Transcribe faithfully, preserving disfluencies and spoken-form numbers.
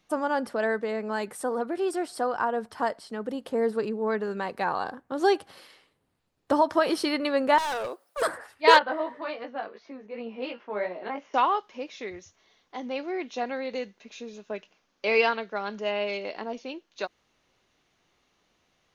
someone on Twitter being like, celebrities are so out of touch. Nobody cares what you wore to the Met Gala. I was like, the whole point is she didn't even go. Yeah, the whole point is that she was getting hate for it. And I saw pictures, and they were generated pictures of like Ariana Grande, and I think John